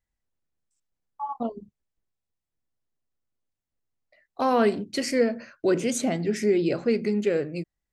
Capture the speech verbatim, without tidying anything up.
哦，就是我之前就是也会跟着那个